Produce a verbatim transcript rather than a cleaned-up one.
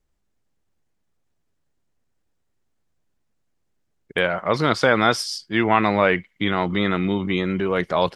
Yeah, I was gonna say unless you want to like, you know, be in a movie and do like the